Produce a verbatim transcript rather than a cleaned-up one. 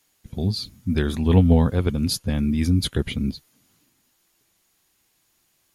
There is little more evidence than these inscriptions.